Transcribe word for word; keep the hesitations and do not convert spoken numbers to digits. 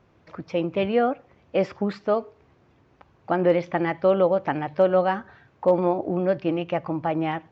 escucha interior es justo cuando eres tanatólogo, tanatóloga, como uno tiene que acompañar